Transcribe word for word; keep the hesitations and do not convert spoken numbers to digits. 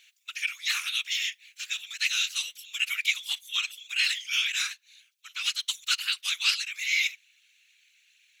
มันคือทุกอย่างอะพี่ถ้าเกิดผมไม่แต่งงานกับเขาผมไม่ได้ธุรกิจของครอบครัวแล้วผมไม่ได้อะไรเลยนะมันแปลว่าจะถูกตัดหางปล่อยว่างเลยนะพี่